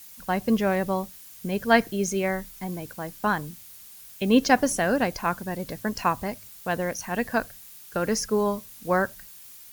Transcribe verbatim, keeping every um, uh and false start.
make life enjoyable, make life easier, and make life fun. In each episode, I talk about a different topic, whether it's how to cook, go to school, work,